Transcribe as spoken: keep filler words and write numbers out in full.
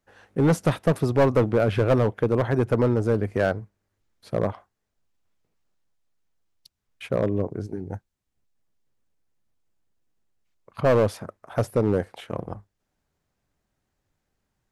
الناس تحتفظ برضك بأشغالها وكده، الواحد يتمنى ذلك يعني بصراحة. إن شاء الله بإذن الله. خلاص هستناك إن شاء الله.